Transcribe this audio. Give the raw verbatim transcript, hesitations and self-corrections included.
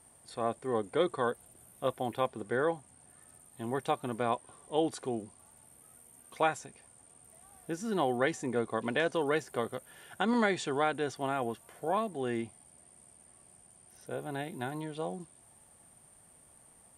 So I threw a go-kart up on top of the barrel, and we're talking about old school, classic. This is an old racing go-kart. My dad's old racing go-kart. I remember I used to ride this when I was probably seven, eight, nine years old.